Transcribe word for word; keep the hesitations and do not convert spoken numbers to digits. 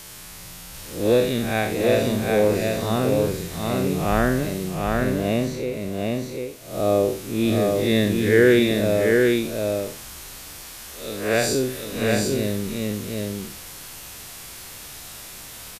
với hai em ngồi on iron iron and of in very very aggressive and in in